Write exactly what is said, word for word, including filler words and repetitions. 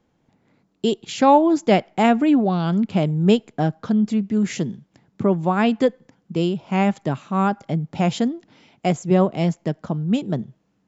it shows that everyone can make a contribution provided they have the heart and passion as well as the commitment